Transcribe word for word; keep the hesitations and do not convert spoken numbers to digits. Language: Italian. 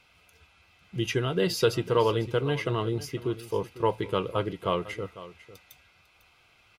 Vicino ad essa si trova l'International Institute for Tropical Agriculture.